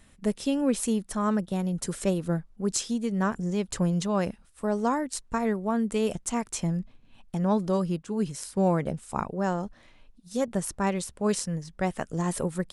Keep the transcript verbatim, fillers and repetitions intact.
The king received Tom again into favor, which he did not live to enjoy, for a large spider one day attacked him, and although he drew his sword and fought well, yet the spider's poisonous breath at last overcame